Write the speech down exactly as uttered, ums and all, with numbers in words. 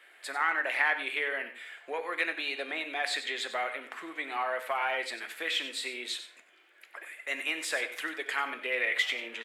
It's an honor to have you here, and what we're going to be, the main message is about improving R F Is and efficiencies and insight through the Common Data Exchange.